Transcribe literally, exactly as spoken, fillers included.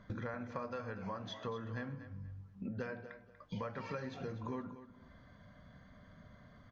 His grandfather had once told him that butterflies were good